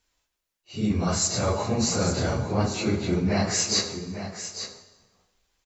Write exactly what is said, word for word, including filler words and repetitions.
He must have considered what to do next.